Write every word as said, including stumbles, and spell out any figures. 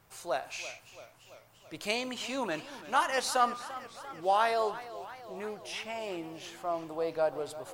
flesh, became human, not as some wild new change from the way God was before.